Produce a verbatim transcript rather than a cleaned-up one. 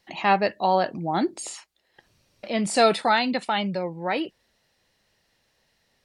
have it all at once. And so trying to find the right